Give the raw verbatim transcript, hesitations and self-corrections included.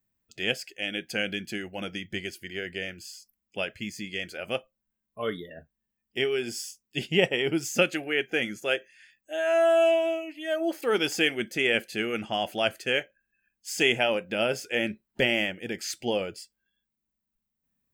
disc, and it turned into one of the biggest video games, like P C games ever. Oh yeah. It was, yeah, it was such a weird thing. It's like, uh, yeah, we'll throw this in with T F two and Half-Life two, see how it does, and bam, it explodes.